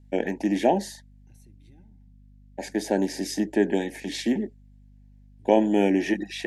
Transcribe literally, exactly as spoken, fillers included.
euh, intelligence, parce que ça nécessite de réfléchir, comme euh, le jeu d'échecs.